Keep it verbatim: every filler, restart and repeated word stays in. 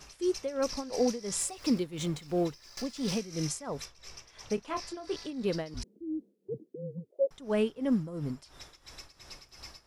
He thereupon ordered a second division to board, which he headed himself. The captain of the Indiaman swept away in a moment.